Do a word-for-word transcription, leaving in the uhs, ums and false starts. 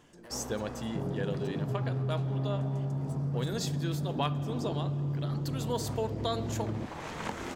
sistematiği yer alıyor yine. Fakat ben burada oynanış videosuna baktığım zaman Gran Turismo Sport'tan çok